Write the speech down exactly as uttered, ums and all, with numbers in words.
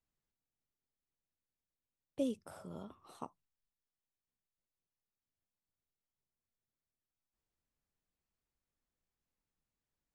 贝壳好，